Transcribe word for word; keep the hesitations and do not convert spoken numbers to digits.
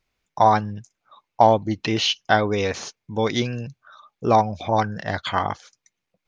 on all British Airways Boeing Longhorn aircraft.